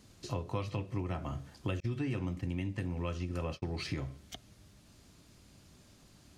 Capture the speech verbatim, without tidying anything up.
el cost del programa, l'ajuda i el manteniment tecnològic de la solució.